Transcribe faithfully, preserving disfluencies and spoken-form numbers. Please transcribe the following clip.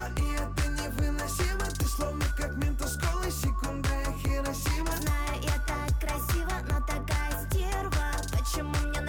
И это невыносимо, ты словно как мент с колой, секунда Хиросима. Знаю, я так красива, но такая стерва. Почему мне